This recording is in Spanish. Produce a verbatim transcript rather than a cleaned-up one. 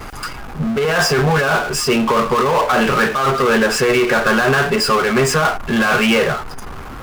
Bea Segura se incorporó al reparto de la serie catalana de sobremesa La Riera.